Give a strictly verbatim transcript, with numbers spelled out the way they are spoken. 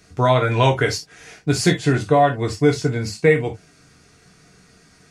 Broad and Locust. The Sixers guard was listed in stable